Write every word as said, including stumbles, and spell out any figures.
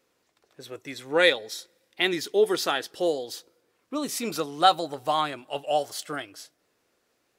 is with these rails and these oversized poles, really seems to level the volume of all the strings.